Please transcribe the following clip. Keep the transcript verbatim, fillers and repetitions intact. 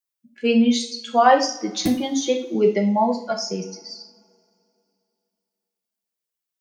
finished twice the championship with the most assists.